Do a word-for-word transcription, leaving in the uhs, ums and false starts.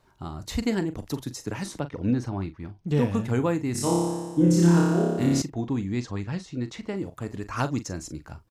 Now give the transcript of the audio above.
어, 최대한의 법적 조치들을 할 수밖에 없는 상황이고요. 예. 또 그 결과에 대해서 인지를 하고 엠비씨 보도 이후에 저희가 할 수 있는 최대한의 역할들을 다 하고 있지 않습니까?